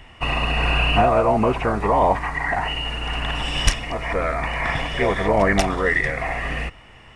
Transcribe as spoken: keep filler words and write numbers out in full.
Well, that almost turns it off. Let's uh, see what the volume on the radio.